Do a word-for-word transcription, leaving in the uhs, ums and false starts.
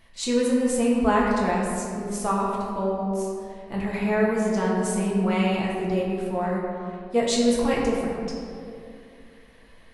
She was in the same black dress with soft folds, and her hair was done the same way as the day before, yet she was quite different.